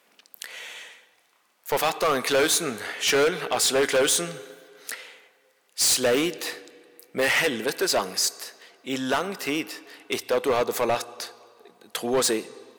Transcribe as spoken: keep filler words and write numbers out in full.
Forfatteren Klausen selv, Aslaug Klausen, sleit med helvetesangst i lang tid etter at hun hadde forlatt troen sin.